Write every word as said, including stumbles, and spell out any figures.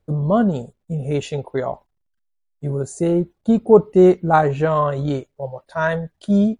the money in Haitian Creole. You will say, qui kote l'argent ye. One more time, qui